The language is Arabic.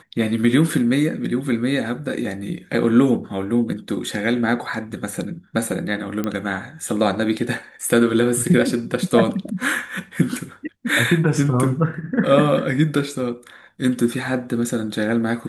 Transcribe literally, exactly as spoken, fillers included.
يعني مليون في المية، مليون في المية هبدأ يعني أقول لهم، هقول لهم أنتوا شغال معاكم حد مثلا، مثلا يعني أقول لهم يا جماعة صلوا على النبي كده استهدوا بالله بس كده عشان ده شيطان. انتوا اكيد ده انتوا اشتغل. اه اكيد ده شيطان. انتوا في حد مثلا شغال معاكم